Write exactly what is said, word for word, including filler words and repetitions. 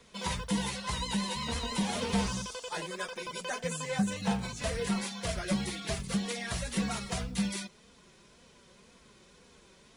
Hay una pibita que se hace la villera, toca los brillitos que hacen de bajón.